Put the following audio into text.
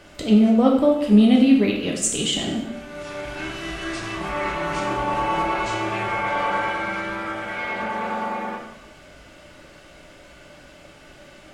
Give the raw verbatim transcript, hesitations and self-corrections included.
in your local community radio station.